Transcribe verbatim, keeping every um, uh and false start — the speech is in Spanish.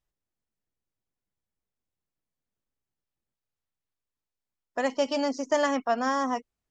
Pero es que aquí no existen las empanadas.